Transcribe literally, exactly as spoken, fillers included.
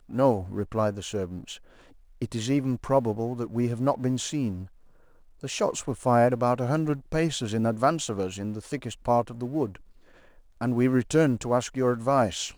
"No," replied the servants. "It is even probable that we have not been seen. The shots were fired about a hundred paces in advance of us in the thickest part of the wood, and we returned to ask your advice."